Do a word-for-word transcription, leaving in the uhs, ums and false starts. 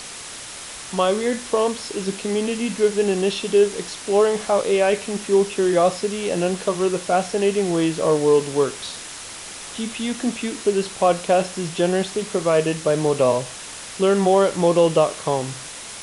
My Weird Prompts is a community-driven initiative exploring how A I can fuel curiosity and uncover the fascinating ways our world works. G P U compute for this podcast is generously provided by Modal. Learn more at modal dot com.